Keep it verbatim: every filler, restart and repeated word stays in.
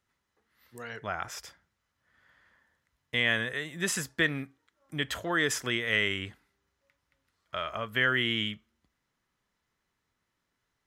right. last. And this has been notoriously a a very